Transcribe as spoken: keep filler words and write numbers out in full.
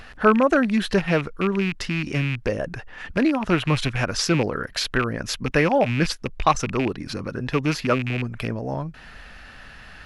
Her mother used to have early tea in bed. Many authors must have had a similar experience, but they all missed the possibilities of it until this young woman came along.